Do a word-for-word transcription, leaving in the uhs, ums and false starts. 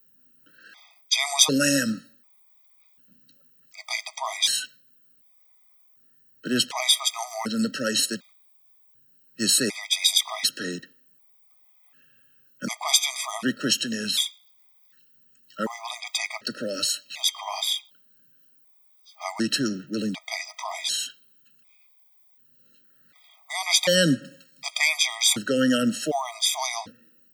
Jim was a lamb. He paid the price. But his price was no more than the price that his Savior Jesus Christ paid. And the question for every Christian is, are we willing to take up the cross? His cross. Are we too willing to pay the price? We understand the dangers of going on foreign soil